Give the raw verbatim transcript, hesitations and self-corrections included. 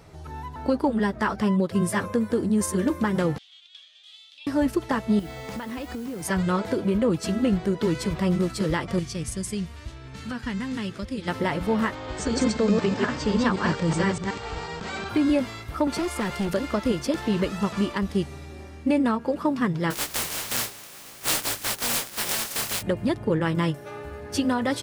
Cuối cùng là tạo thành một hình dạng tương tự như sứa lúc ban đầu. Hơi phức tạp nhỉ, bạn hãy cứ hiểu rằng nó tự biến đổi chính mình từ tuổi trưởng thành ngược trở lại thời trẻ sơ sinh. Và khả năng này có thể lặp lại vô hạn, sự trường tồn vĩnh viễn chế nhạo cả thời gian. Tuy nhiên, không chết già thì vẫn có thể chết vì bệnh hoặc bị ăn thịt, nên nó cũng không hẳn là độc nhất của loài này. Chính nó đã